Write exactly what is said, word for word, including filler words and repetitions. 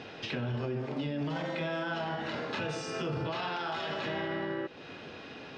Hodně maká, přesto fláká.